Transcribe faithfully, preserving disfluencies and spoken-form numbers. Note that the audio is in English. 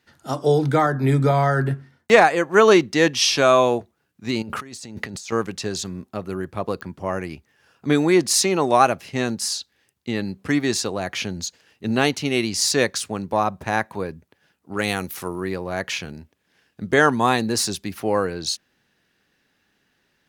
uh, old guard, new guard. Yeah, it really did show the increasing conservatism of the Republican Party. I mean, we had seen a lot of hints in previous elections. In nineteen eighty-six, when Bob Packwood ran for re-election, and bear in mind, this is before his